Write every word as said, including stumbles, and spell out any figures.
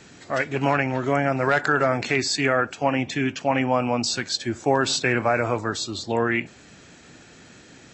All right, good morning. We're going on the record on case C R twenty-two twenty-one sixteen twenty-four, State of Idaho versus Lori